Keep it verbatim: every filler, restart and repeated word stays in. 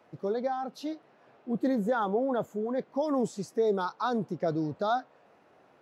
di collegarci, utilizziamo una fune con un sistema anticaduta